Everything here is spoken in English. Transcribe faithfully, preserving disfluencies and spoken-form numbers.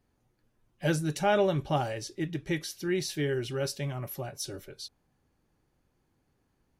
As the title implies, it depicts three spheres resting on a flat surface.